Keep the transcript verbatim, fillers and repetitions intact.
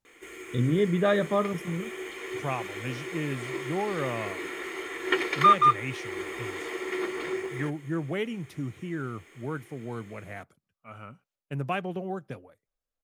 E, niye? Bir daha yapar mısınız? Problem is is your uh, imagination is you're you're waiting to hear word for word what happened. Uh-huh. And the Bible don't work that way.